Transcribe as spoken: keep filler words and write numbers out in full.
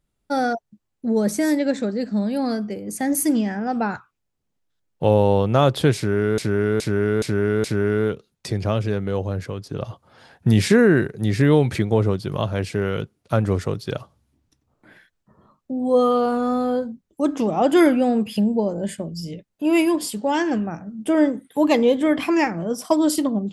呃，我现在这个手机可能用了得三四年了吧。哦，那确实实实实实挺长时间没有换手机了。你是你是用苹果手机吗？还是安卓手机啊？我我主要就是用苹果的手机，因为用习惯了嘛，就是我感觉就是他们两个的操作系统。